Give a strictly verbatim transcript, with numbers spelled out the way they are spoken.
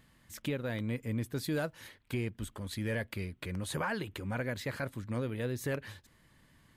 izquierda en, en esta ciudad que pues considera que, que no se vale, que Omar García Harfuch no debería de ser